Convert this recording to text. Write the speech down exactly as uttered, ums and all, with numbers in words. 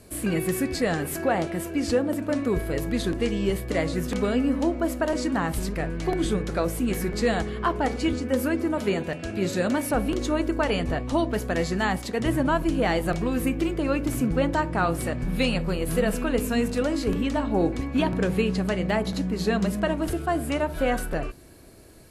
Calcinhas e sutiãs, cuecas, pijamas e pantufas, bijuterias, trajes de banho e roupas para ginástica. Conjunto calcinha e sutiã a partir de dezoito reais e noventa centavos. Pijama só vinte e oito reais e quarenta centavos. Roupas para ginástica dezenove reais a blusa e trinta e oito reais e cinquenta centavos a calça. Venha conhecer as coleções de lingerie da Hope e aproveite a variedade de pijamas para você fazer a festa.